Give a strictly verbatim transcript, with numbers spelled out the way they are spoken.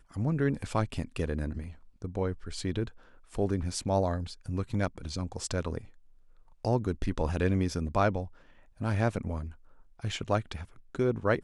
I'm wondering if I can't get an enemy, the boy proceeded, folding his small arms and looking up at his uncle steadily. All good people had enemies in the Bible, and I haven't one. I should like to have a good right